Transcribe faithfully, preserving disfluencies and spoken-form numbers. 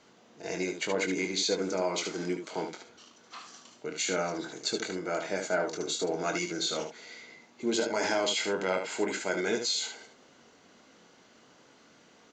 and he charged me eighty-seven dollars for the new pump, which um, it took him about half hour to install, not even so. He was at my house for about forty-five minutes.